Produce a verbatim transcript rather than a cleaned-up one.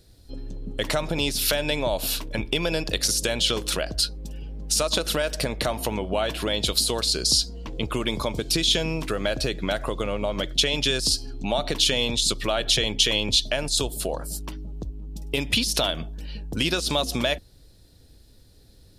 A company is fending off an imminent existential threat. Such a threat can come from a wide range of sources, including competition, dramatic macroeconomic changes, market change, supply chain change, and so forth. In peacetime, leaders must maximize